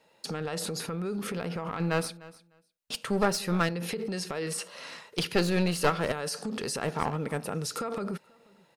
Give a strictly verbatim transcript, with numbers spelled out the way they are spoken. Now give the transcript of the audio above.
ist mein Leistungsvermögen vielleicht auch anders. Ich tue was für meine Fitness, weil es, ich persönlich sage, ja, ist gut, ist einfach auch ein ganz anderes Körpergefühl.